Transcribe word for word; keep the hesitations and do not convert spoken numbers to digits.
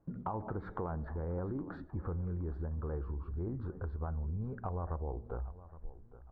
Altres clans gaèlics i famílies d'anglesos vells es van unir a la revolta.